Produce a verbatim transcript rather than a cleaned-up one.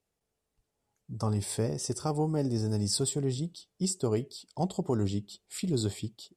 Dans les faits, ses travaux mêlent des analyses sociologiques, historiques, anthropologiques, philosophiques